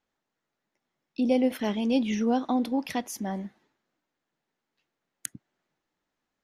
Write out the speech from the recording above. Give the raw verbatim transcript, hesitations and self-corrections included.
Il est le frère aîné du joueur Andrew Kratzmann.